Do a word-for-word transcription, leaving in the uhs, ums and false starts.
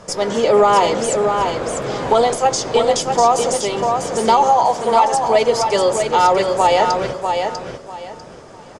When he arrives, he arrives. Well, in such well, image in processing, image processing, the know-how of the writer's creative skills are required. Are required.